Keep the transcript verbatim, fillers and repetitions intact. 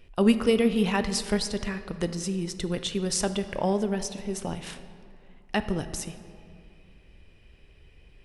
A week later he had his first attack of the disease to which he was subject all the rest of his life, epilepsy.